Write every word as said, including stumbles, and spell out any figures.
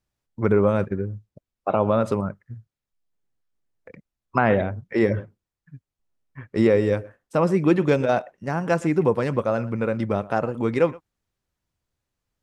Bener banget itu. Parah banget semua. Nah ya, iya, iya, iya. Sama sih, gue juga nggak nyangka sih itu bapaknya bakalan beneran dibakar. Gue kira